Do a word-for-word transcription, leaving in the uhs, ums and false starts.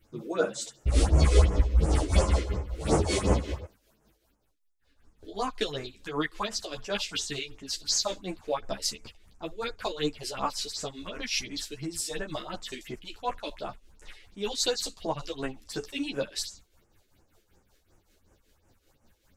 the worst. Luckily, the request I just received is for something quite basic. A work colleague has asked for some motor shoes for his Z M R two fifty quadcopter. He also supplied the link to Thingiverse.